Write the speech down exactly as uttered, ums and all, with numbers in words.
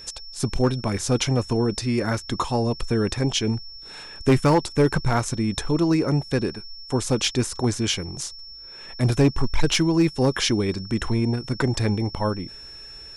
supported by such an authority as to call up their attention, they felt their capacity totally unfitted for such disquisitions, and they perpetually fluctuated between the contending parties.